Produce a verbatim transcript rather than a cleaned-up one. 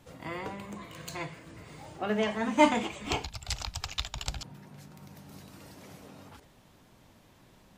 Boleh biar sana.